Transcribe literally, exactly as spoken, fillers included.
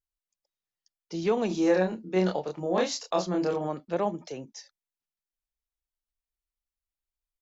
De jonge jierren binne op it moaist as men deroan weromtinkt.